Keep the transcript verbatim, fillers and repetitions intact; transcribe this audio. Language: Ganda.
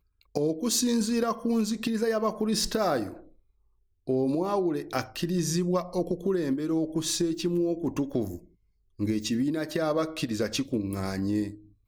Okusinziira ku nzikiriza y'Abakristaayo, omwawule akkirizibwa okukulembera okussa ekimu okutukuvu ng'ekibiina ky'abakkiriza kikuŋŋaanye.